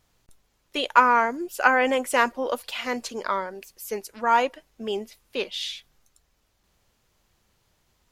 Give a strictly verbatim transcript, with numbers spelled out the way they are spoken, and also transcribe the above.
The arms are an example of canting arms, since "ryb" means fish.